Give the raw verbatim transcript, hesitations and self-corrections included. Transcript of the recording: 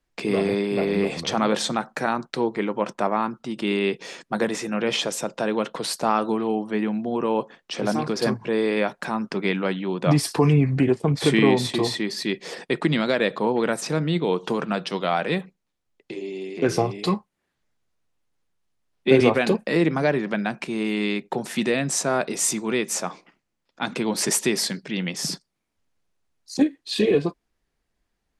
Bello, che c'è una bello. persona accanto che lo porta avanti, che magari se non riesce a saltare qualche ostacolo o vede un muro, c'è l'amico Esatto, sempre accanto che lo aiuta. disponibile, sempre Sì, sì, pronto. sì, sì. E quindi magari ecco, proprio grazie all'amico torna a giocare e, Esatto, e riprende, esatto. e magari riprende anche confidenza e sicurezza, anche con se stesso in primis. Sì, sì, esatto.